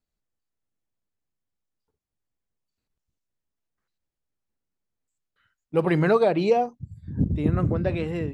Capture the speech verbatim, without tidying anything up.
Lo primero que haría, teniendo en cuenta que es